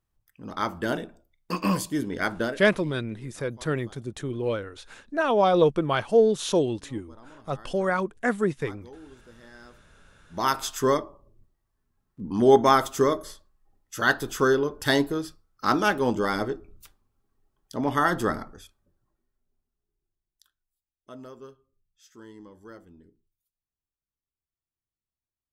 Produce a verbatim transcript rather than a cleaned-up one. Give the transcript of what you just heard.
You know, I've done it. Excuse me, I've done it. Gentlemen, he said, turning to the two lawyers, now I'll open my whole soul to you. I'll pour out everything. My goal is to have box truck, more box trucks, tractor trailer, tankers. I'm not going to drive it. I'm going to hire drivers. Another stream of revenue.